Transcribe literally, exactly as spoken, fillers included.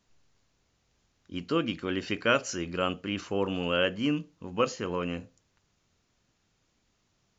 итоги квалификации гран при формулы один в барселоне